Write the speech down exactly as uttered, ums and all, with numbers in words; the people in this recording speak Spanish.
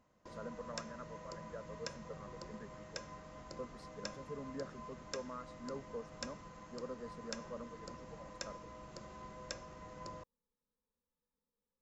salen por la mañana, pues valen ya todos en torno a los ciento y pico. Entonces, si queremos hacer un viaje un poquito más low cost, ¿no? Yo creo que sería mejor aunque lleguemos un poco más tarde.